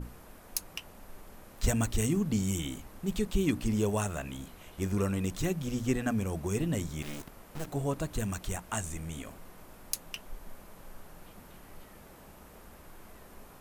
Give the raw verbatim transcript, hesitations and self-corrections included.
Kĩama kĩa U D A nĩkĩo kĩiyũkirie wathani gĩthurano-inĩ kĩa ngiri igĩrĩ na mĩrongo ĩrĩ na igĩrĩ na kũhota kĩama kĩa Azimio.